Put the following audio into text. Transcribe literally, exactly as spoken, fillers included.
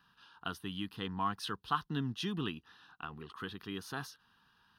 as the U K marks her Platinum Jubilee, and we'll critically assess